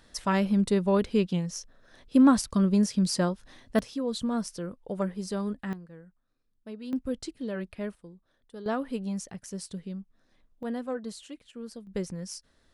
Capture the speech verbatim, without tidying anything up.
satisfy him to avoid Higgins. He must convince himself that he was master over his own anger, by being particularly careful to allow Higgins access to him whenever the strict rules of business